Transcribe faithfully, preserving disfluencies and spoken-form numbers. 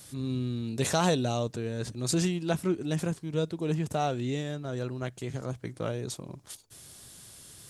mm, dejadas de lado, te voy a decir. No sé si la, fru- la infraestructura de tu colegio estaba bien, había alguna queja respecto a eso.